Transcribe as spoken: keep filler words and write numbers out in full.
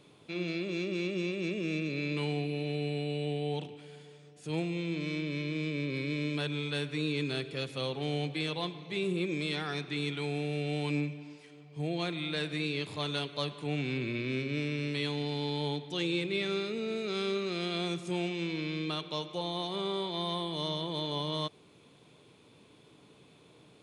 النور ثم الذين كفروا بربهم يعدلون هو الذي خلقكم من طين ثم قضى